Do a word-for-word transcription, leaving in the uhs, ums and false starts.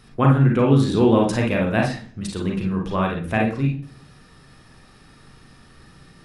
One hundred dollars is all I'll take out of that, Mister Lincoln replied emphatically.